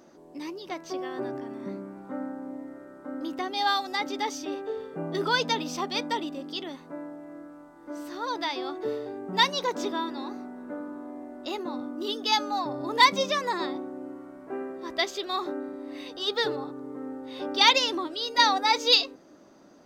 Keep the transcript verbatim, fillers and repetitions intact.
何が違うのかな。見た目は同じだし、動いたり喋ったりできる。そうだよ、何が違うの？絵も人間も同じじゃない。私もイブもギャリーもみんな同じ。